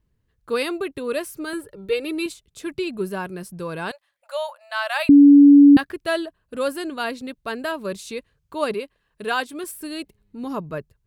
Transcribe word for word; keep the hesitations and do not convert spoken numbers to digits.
کویمبٹورس منٛز بیٚنہِ نِش چھُٹی گُزارنس دوران گوٚو نارائنن نکھہٕ تل روزن واجنہِ پنداہ ؤرشہِ کورِ راجمس سۭتۍ محبت۔